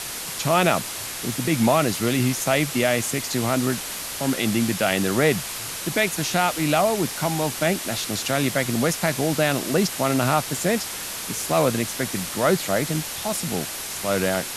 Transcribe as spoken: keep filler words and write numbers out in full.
China. It was the big miners, really, who saved the A S X two hundred from ending the day in the red. The banks were sharply lower, with Commonwealth Bank, National Australia Bank and Westpac all down at least one point five percent, with slower than expected growth rate and possible slowdown